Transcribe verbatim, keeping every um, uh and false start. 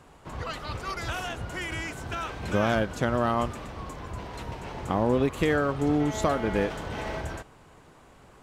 Go ahead, turn around. I don't really care who started it.